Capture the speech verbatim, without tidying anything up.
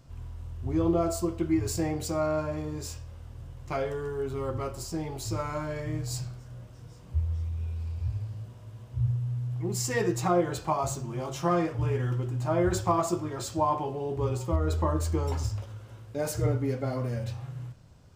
Wheel nuts look to be the same size. Tires are about the same size. I would say the tires possibly. I'll try it later, but the tires possibly are swappable, but as far as parts goes, that's going to be about it.